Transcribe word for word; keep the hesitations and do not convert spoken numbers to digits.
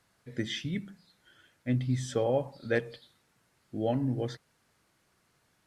the sheep, and he saw that one was